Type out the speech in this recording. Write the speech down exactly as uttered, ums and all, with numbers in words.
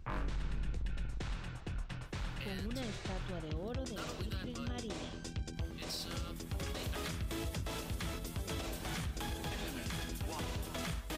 con una estatua de oro de la Virgen María.